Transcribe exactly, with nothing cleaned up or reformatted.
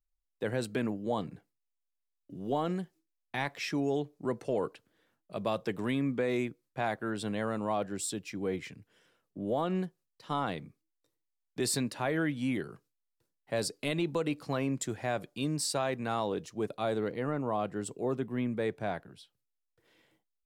There has been one, one actual report about the Green Bay Packers and Aaron Rodgers situation. One time this entire year has anybody claimed to have inside knowledge with either Aaron Rodgers or the Green Bay Packers.